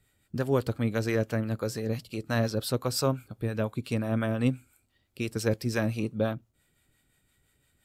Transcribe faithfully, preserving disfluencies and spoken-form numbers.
De voltak még az életemnek azért egy-két nehezebb szakasza, ha például ki kéne emelni kétezer-tizenhétben